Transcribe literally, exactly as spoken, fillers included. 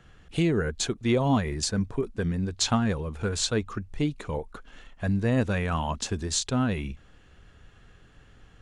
Hera took the eyes and put them in the tail of her sacred peacock, and there they are to this day.